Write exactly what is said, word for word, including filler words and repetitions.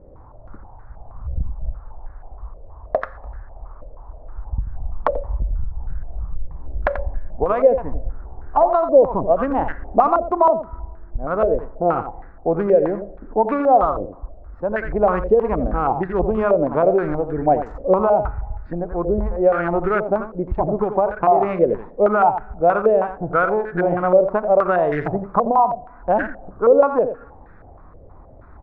Kolay gelsin. Allah razı olsun. Adı ne? Mehmet Duman. Mehmet abi. Ha. Odun yarıyor. Odun yarıyor. Sen de kilah içerken mi? Ha. Biz odun yarına, Karadağ'ın yanında durmayız. Öyle. Şimdi odun yarın yanında durarsan bir çapı kopar, yerine gelir. Öyle. Karadağ'a, Karadağ'ın yanına varırsan Aradağ'a yersin. Tamam. He? Öyledir.